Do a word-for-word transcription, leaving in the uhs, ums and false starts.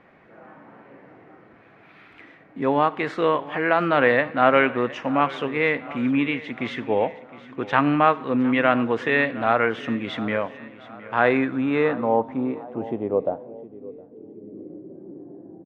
여호와께서 환난 날에 나를 그 초막 속에 비밀히 지키시고 그 장막 은밀한 곳에 나를 숨기시며 바위 위에 높이 두시리로다.